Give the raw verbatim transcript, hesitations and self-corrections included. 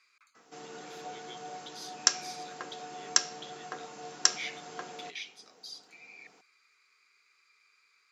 In der Folge baute Science sein Unternehmen Digital Communications aus.